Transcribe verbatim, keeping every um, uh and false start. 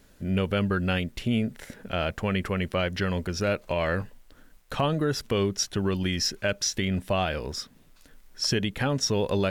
November nineteenth, uh, twenty twenty-five Journal Gazette are: Congress votes to release Epstein files. City Council elects